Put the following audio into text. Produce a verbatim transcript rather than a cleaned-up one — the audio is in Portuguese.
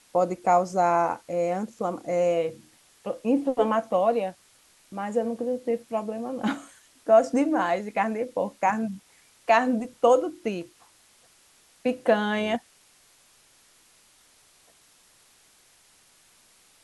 pode causar é, é, inflamatória, mas eu nunca tive problema, não. Gosto demais de carne de porco, carne, carne de todo tipo. Picanha.